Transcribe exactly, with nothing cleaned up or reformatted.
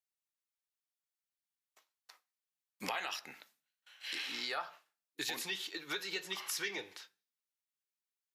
Weihnachten. Ja, ist jetzt nicht, wird sich jetzt nicht zwingend